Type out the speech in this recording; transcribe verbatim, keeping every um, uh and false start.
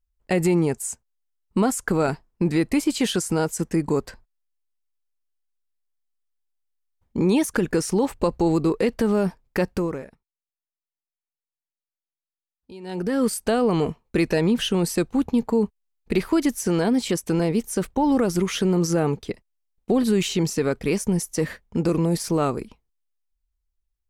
Одинец. Москва, две тысячи шестнадцатый год. Несколько слов по поводу этого «которое». Иногда усталому, притомившемуся путнику приходится на ночь остановиться в полуразрушенном замке, пользующемся в окрестностях дурной славой.